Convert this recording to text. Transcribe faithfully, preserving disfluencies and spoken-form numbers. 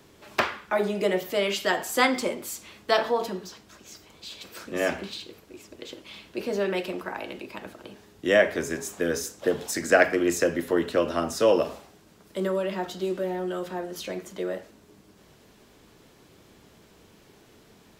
are you gonna finish that sentence? That whole time I was like, please finish it, please yeah. finish it, please finish it. Because it would make him cry and it'd be kind of funny. Yeah, because it's this. It's exactly what he said before he killed Han Solo. I know what I have to do, but I don't know if I have the strength to do it.